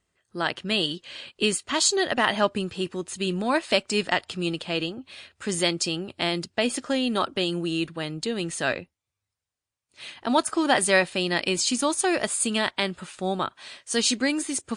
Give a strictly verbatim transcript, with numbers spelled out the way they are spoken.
like me, is passionate about helping people to be more effective at communicating, presenting, and basically not being weird when doing so. And what's cool about Zerafina is she's also a singer and performer. So she brings this